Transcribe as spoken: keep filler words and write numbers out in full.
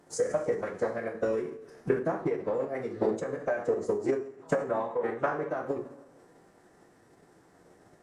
sẽ phát triển mạnh trong hai năm tới. Đồng Tháp hiện có hơn hai nghìn bốn trăm héc ta trồng sầu riêng, trong đó có đến ba mươi ta vườn